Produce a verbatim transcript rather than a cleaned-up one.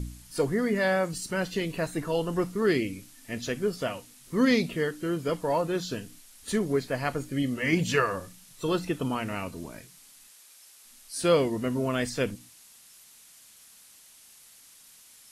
So here we have Smash Chain Casting Call number three, and check this out. Three characters up for audition, two of which that happens to be major. So let's get the minor out of the way. So, remember when I said